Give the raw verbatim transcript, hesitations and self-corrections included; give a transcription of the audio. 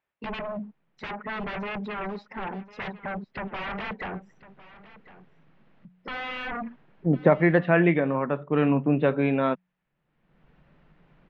এবং চাকরির বাজারের যে অবস্থা, চাকরিটা পাওয়াটাই টাফ। তো চাকরিটা ছাড়লি কেন হঠাৎ করে? নতুন চাকরি না